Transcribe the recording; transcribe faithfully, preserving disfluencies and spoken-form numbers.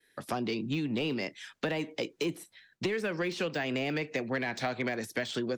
or funding, you name it. But I, it's there's a racial dynamic that we're not talking about, especially with